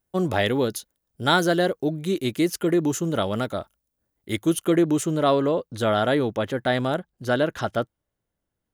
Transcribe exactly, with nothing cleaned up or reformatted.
भायर वच, ना जाल्यार ओग्गी एकेच कडे बसून रावनाका. एकूच कडे बसून रावलो, जळारां येवपाच्या टायमार, जाल्यार खातात.